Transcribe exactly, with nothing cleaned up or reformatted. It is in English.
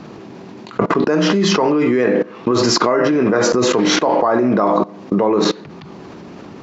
A potentially stronger yuan was discouraging investors from stockpiling dollars.